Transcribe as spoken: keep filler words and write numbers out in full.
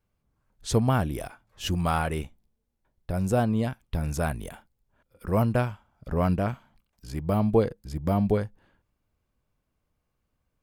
Somalia, Sumari. Tanzania, Tanzania. Rwanda, Rwanda. Zimbabwe, Zimbabwe.